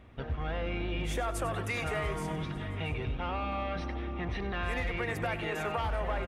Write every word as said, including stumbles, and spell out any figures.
Shout out to all the D Js. And get lost in tonight. You need to bring this back in your Serato right